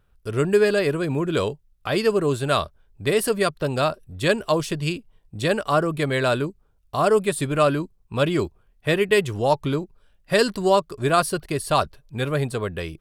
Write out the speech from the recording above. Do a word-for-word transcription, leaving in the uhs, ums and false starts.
రెండువేల ఇరవై మూడులో ఐదవ రోజున దేశవ్యాప్తంగా జన్ ఔషధి, జన్ ఆరోగ్య మేళాలు, ఆరోగ్య శిబిరాలు మరియు హెరిటేజ్ వాక్లు, హెల్త్ వాక్ విరాసత్ కే సాథ్ నిర్వహించబడ్డాయి.